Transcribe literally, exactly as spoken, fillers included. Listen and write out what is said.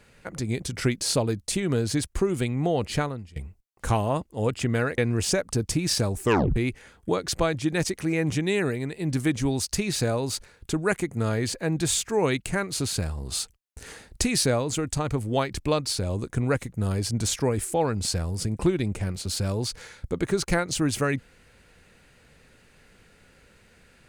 Adapting it to treat solid tumours is proving more challenging. C A R, or chimeric antigen receptor T-cell therapy, works by genetically engineering an individual's T-cells to recognise and destroy cancer cells. T-cells are a type of white blood cell that can recognise and destroy foreign cells, including cancer cells, but because cancer is very